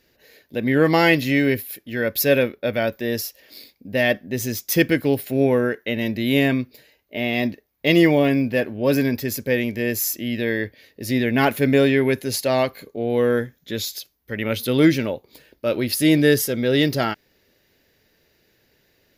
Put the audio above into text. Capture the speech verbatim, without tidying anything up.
Let me remind you, if you're upset about this, that this is typical for an N D M, and anyone that wasn't anticipating this either is either not familiar with the stock or just pretty much delusional. But we've seen this a million times.